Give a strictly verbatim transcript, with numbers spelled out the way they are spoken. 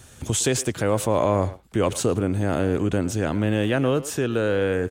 proces, det kræver for at blive optaget på den her øh, uddannelse her. Men øh, jeg nåede til, øh,